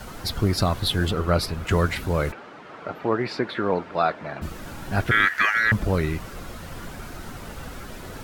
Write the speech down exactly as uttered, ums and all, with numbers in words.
As police officers arrested George Floyd, a forty-six-year-old black man, after an employee